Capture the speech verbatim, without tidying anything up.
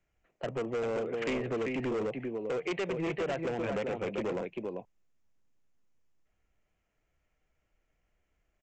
তারপর ফ্রিজ বলো, টিভি বলো, টিভি বলো, তো এটা ভিতরে রাখলে মনে হয় বেটার হয়, কি বলো কি বলো?